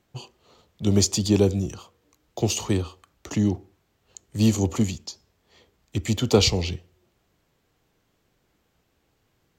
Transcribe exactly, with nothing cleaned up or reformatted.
domestiquer l'avenir, construire plus haut, vivre plus vite. Et puis tout a changé.